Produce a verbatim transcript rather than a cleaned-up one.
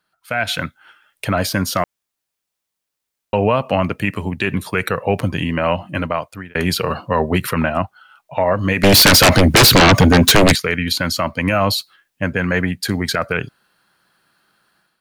fashion. Can I send some follow up on the people who didn't click or open the email in about three days or, or a week from now? Or maybe you send something this month and then two weeks later you send something else. And then maybe two weeks after